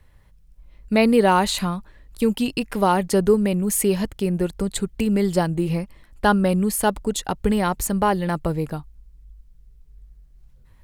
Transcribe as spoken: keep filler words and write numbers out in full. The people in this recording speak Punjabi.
ਮੈਂ ਨਿਰਾਸ਼ ਹਾਂ ਕਿਉਂਕਿ ਇੱਕ ਵਾਰ ਜਦੋਂ ਮੈਨੂੰ ਸਿਹਤ ਕੇਂਦਰ ਤੋਂ ਛੁੱਟੀ ਮਿਲ ਜਾਂਦੀ ਹੈ ਤਾਂ ਮੈਨੂੰ ਸਭ ਕੁੱਝ ਆਪਣੇ ਆਪ ਸੰਭਾਲਣਾ ਪਵੇਗਾ।